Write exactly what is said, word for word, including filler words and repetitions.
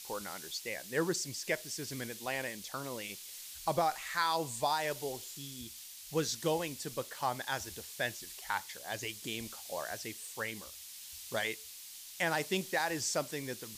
important to understand. There was some skepticism in Atlanta internally about how viable he was going to become as a defensive catcher, as a game caller, as a framer, right? And I think that is something that the